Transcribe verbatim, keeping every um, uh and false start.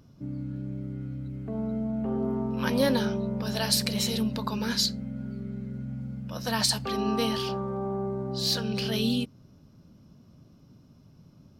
Mañana podrás crecer un poco más. Podrás aprender, sonreír.